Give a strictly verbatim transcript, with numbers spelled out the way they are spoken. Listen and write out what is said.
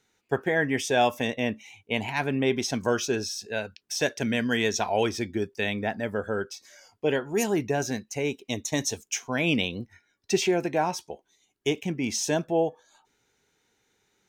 preparing yourself and, and, and having maybe some verses uh, set to memory is always a good thing. That never hurts. But it really doesn't take intensive training to share the gospel. It can be simple.